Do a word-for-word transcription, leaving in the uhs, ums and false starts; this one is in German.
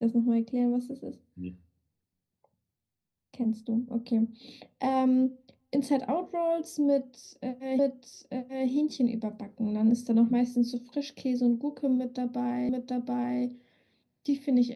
das nochmal erklären, was das ist? Nee. Kennst du, okay. Ähm, Inside-Out-Rolls mit, äh, mit äh, Hähnchen überbacken. Dann ist da noch meistens so Frischkäse und Gurke mit dabei, mit dabei. Die finde ich